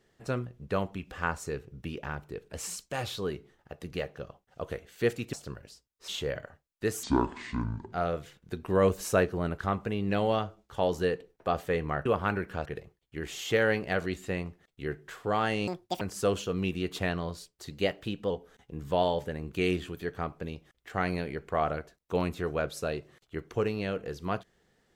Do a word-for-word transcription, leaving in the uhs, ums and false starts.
Don't be passive, be active, especially at the get-go. Okay, fifty customers share this section of the growth cycle in a company. Noah calls it buffet marketing. To one hundred marketing. You're sharing everything. You're trying different social media channels to get people involved and engaged with your company, trying out your product, going to your website. You're putting out as much